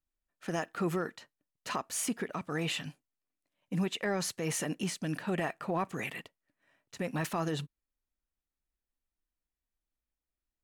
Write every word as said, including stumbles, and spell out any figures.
for that covert, top-secret operation in which Aerospace and Eastman Kodak cooperated to make my father's